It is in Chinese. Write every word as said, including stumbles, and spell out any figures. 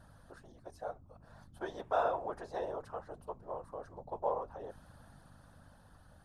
就是一个价格。所以一般我之前也有尝试做，比方说什么锅包肉，它也